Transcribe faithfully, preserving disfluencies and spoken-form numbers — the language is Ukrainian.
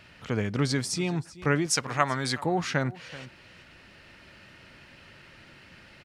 людей. Друзі, всім привіт, це програма Music Ocean.